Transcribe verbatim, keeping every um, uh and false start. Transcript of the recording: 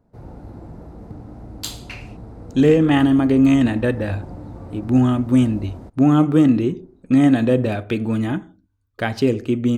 Lee mene ma ginen adada i bunga bwindi bunga bwindi nen adada pi gunya kacel ki bim.